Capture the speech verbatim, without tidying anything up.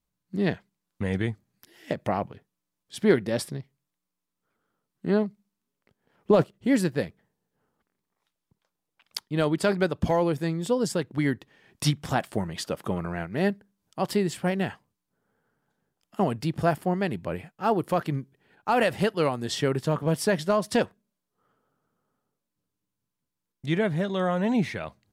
Yeah. Maybe. Yeah, probably. Spear of Destiny. You know? Look, here's the thing. You know, we talked about the parlor thing. There's all this like weird deep platforming stuff going around, man. I'll tell you this right now. I don't want to deplatform anybody. I would fucking, I would have Hitler on this show to talk about sex dolls too. You'd have Hitler on any show.